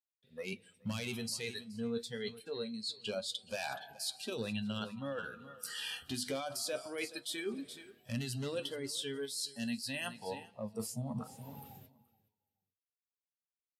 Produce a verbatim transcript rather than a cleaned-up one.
They might even say that military killing is just that. It's killing and not murder. Does God separate the two? And is military service an example of the former?